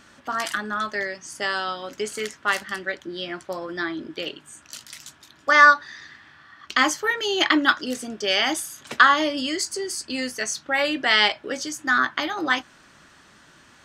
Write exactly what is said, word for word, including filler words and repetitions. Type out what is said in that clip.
buy another, so this is five hundred yen for nine days. Well, as for me, I'm not using this. I used to use the spray, but which is not, I don't like